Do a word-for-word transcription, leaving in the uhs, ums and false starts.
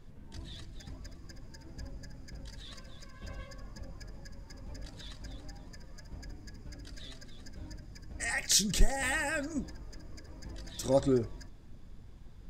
Action Cam! Trottel.